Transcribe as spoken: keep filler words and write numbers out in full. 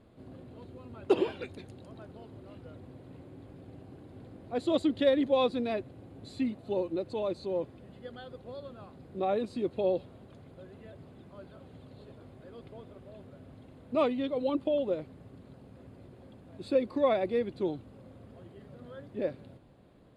I saw some candy bars in that seat floating. That's all I saw. Did you get them out of the pole or not? No, I didn't see a pole. So did you get, oh, is that, shit, are those both of the poles there? No, you got one pole there. The same cry, I gave it to him. Oh, you gave it to him already? Yeah.